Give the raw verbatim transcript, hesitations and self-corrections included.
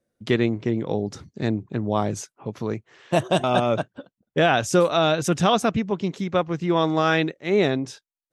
getting getting old and and wise, hopefully. Uh, yeah. So uh, so tell us how people can keep up with you online and